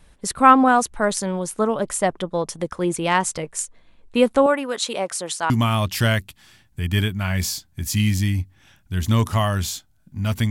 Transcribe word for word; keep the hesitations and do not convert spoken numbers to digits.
as Cromwell's person was little acceptable to the ecclesiastics, the authority which he exercised. Two-mile trek. They did it nice. It's easy. There's no cars. Nothing